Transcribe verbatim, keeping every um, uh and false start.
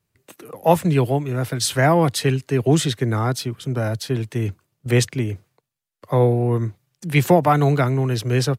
offentlige rum i hvert fald sværger til det russiske narrativ, som der er til det vestlige. Og øh, vi får bare nogle gange nogle sms'er